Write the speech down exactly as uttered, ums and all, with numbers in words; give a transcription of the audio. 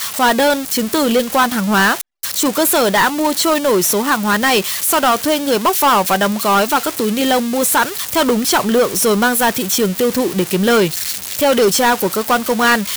hóa đơn, chứng từ liên quan hàng hóa. Chủ cơ sở đã mua trôi nổi số hàng hóa này, sau đó thuê người bóc vỏ và đóng gói vào các túi ni lông mua sẵn theo đúng trọng lượng rồi mang ra thị trường tiêu thụ để kiếm lời. Theo điều tra của cơ quan công an,